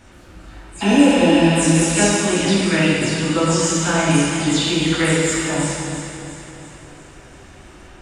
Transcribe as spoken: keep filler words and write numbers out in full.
All of them have been successfully integrated into local society and achieved great success.